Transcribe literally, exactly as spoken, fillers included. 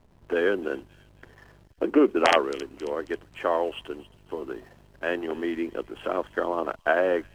there, and then a group that I really enjoy. I get to Charleston for the annual meeting of the South Carolina Ag